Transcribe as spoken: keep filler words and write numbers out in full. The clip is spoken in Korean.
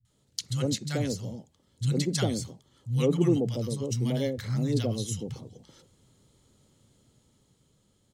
전 직장에서 전 직장에서 월급을 못 받아서 주말에 강의 잡아서 수업하고